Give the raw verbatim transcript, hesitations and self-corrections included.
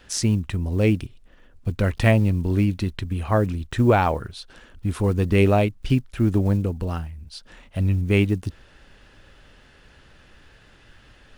seemed to Milady, but D'Artagnan believed it to be hardly two hours before the daylight peeped through the window blinds and invaded the